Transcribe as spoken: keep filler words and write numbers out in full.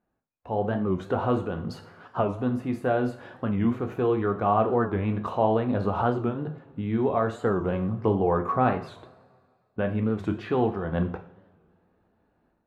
Paul then moves to husbands. Husbands, he says, when you fulfill your God-ordained calling as a husband, you are serving the Lord Christ. Then he moves to children and